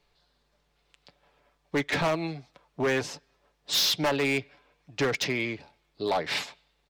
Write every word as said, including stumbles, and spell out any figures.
We come with smelly, dirty life.